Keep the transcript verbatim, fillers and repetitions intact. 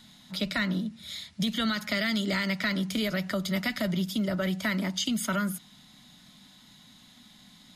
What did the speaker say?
کەکانی دیپلۆماتکارانی لایەنەکانی تری ڕێککەوتنەکە کە بریتین لە بەریتانیا، چین، فەڕەنسا